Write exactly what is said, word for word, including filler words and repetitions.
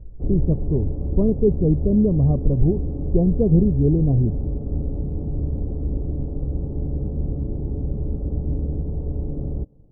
असू शकतो, पण ते चैतन्य महाप्रभू त्यांच्या घरी गेले नाहीत.